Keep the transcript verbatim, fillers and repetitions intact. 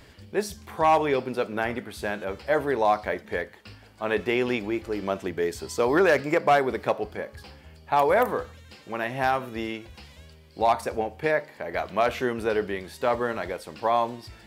This probably opens up ninety percent of every lock I pick on a daily, weekly, monthly basis. So really I can get by with a couple picks. However, when I have the locks that won't pick, I got mushrooms that are being stubborn, I got some problems,